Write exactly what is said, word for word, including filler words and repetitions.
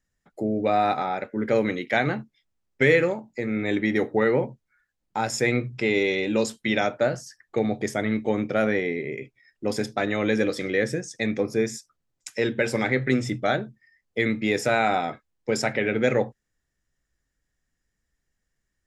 Cuba, a República Dominicana, pero en el videojuego hacen que los piratas como que están en contra de los españoles, de los ingleses. Entonces, el personaje principal empieza pues a querer derrocar